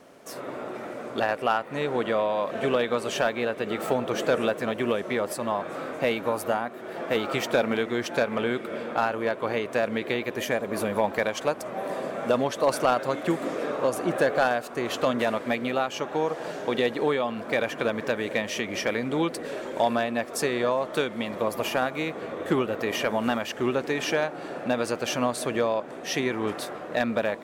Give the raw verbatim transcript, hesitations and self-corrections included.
Lehet látni, hogy a gyulai gazdaság élet egyik fontos területén, a gyulai piacon a helyi gazdák, helyi kistermelők, őstermelők árulják a helyi termékeiket, és erre bizony van kereslet. De most azt láthatjuk az ITE Kft. Standjának megnyilásakor, hogy egy olyan kereskedelmi tevékenység is elindult, amelynek célja több, mint gazdasági, küldetése van, nemes küldetése, nevezetesen az, hogy a sérült emberek